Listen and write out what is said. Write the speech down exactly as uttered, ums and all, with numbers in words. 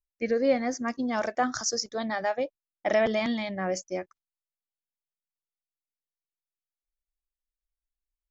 Dirudienez, makina horretan jaso zituen Nadabe errebeldeen lehen abestiak.